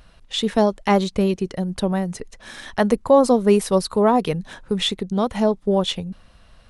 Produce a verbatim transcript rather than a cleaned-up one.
She felt agitated and tormented, and the cause of this was Kuragin, whom she could not help watching.